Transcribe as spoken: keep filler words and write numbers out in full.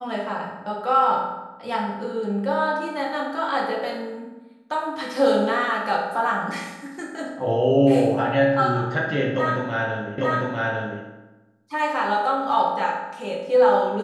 เลยค่ะแล้วก็อย่างอื่นก็ที่แนะนำก็อาจจะเป็นต้องเผชิญหน้ากับฝรั่ง โอ้อันเนี้ย เราคือต้องชัดเจนตรงไปนั่งตรงมาเลยตรงไปตรงมาเลย ใช่ค่ะเราต้องออกจากเขตที่เรารู้